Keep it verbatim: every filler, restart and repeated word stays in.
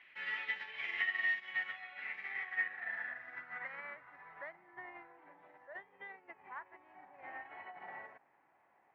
There's spending, spending is happening here.